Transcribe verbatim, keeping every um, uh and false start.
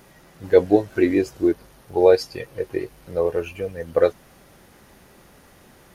Габон приветствует власти этой новорожденной братской страны.